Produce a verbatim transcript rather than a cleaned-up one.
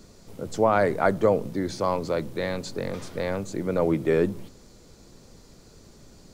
That's why I don't do songs like Dance, Dance, Dance, even though we did.